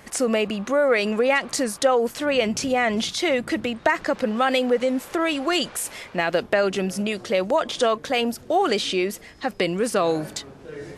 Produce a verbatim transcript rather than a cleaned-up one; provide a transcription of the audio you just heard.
Maybe Brewing, reactors Doel three and Tihange two could be back up and running within three weeks, now that Belgium's nuclear watchdog claims all issues have been resolved.